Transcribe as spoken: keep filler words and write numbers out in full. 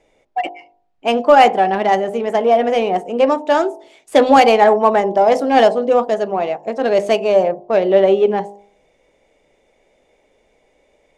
En Juego de Tronos, gracias. Sí, me salía, no me salía en inglés. En Game of Thrones se muere en algún momento. Es uno de los últimos que se muere. Esto es lo que sé que pues, lo leí en unas.